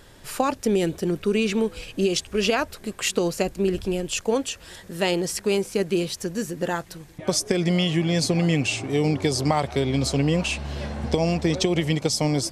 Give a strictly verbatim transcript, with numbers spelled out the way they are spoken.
fortemente no turismo e este projeto, que custou sete mil e quinhentos contos, vem na sequência deste desidrato. O pastel de milho ali em São Domingos é a única marca ali em São Domingos, então tem a reivindicação nesse